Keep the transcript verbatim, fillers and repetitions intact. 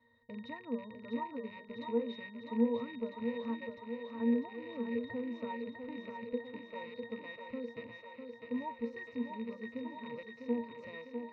In general, the longer the habituation, the more unbroken the habit, and the more nearly it coincides with previous habitual phase of the life process, the more persistently will the given habit assert itself.